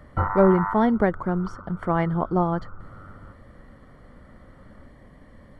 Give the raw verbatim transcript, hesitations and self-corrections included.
Roll in fine breadcrumbs and fry in hot lard.